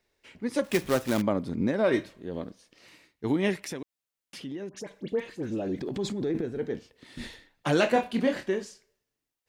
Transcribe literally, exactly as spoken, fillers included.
Μην σας ποιες προάθλημα πάνω τους. Ναι, λαλί του, για πάνω τους. Εγώ είμαι εξακόσιες χιλιάδες παίχτες, λαλί του. Όπως μου το είπες, ρε πέλη. Αλλά κάποιοι παίχτες